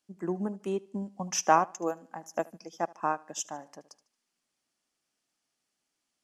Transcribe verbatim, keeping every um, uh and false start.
Blumenbeeten und Statuen als öffentlicher Park gestaltet.